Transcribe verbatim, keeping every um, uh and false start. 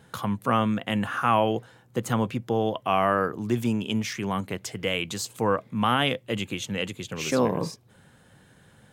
come from and how the Tamil people are living in Sri Lanka today, just for my education, the education of our sure. listeners?